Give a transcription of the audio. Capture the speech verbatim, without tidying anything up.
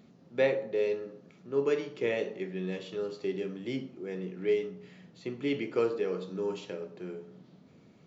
Back then nobody cared if the National Stadium leaked when IT rained simply because there was no shelter